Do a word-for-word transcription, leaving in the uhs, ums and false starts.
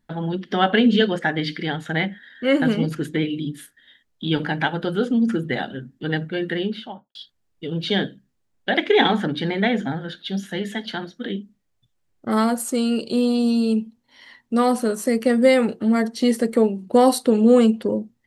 muito, então eu aprendi a gostar desde criança, né? Das Uhum. músicas da Elis. E eu cantava todas as músicas dela. Eu lembro que eu entrei em choque. Eu não tinha. Eu era criança, não tinha nem dez anos, acho que tinha uns seis, sete anos por aí. Ah, sim. E, nossa, você quer ver um artista que eu gosto muito?